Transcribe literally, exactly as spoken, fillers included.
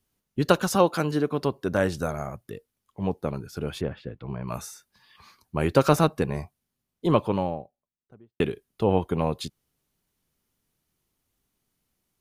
豊かさを感じることって大事だなって思ったので、それをシェアしたいと思います。まあ豊かさってね、今この旅してる東北の地